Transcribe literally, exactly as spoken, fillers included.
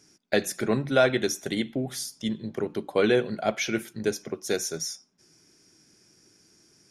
Als Grundlage des Drehbuchs dienten Protokolle und Abschriften des Prozesses.